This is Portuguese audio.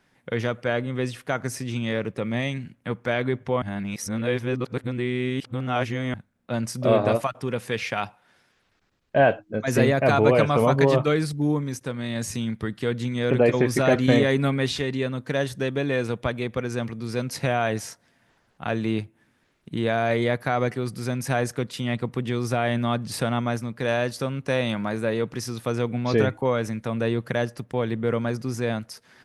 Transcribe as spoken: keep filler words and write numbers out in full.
Eu já pego, em vez de ficar com esse dinheiro também, eu pego e ponho antes do, uhum. da fatura fechar. É, Mas assim, aí acaba é boa, que é uma faca é de dois gumes também, assim, porque o dinheiro que eu usaria e não mexeria no crédito, daí beleza, eu paguei, por exemplo, duzentos reais ali. E aí acaba que os duzentos reais que eu tinha que eu podia usar e não adicionar mais no crédito, eu não tenho. Mas daí eu preciso fazer alguma Sim. outra coisa. Então daí o crédito, pô, liberou mais duzentos.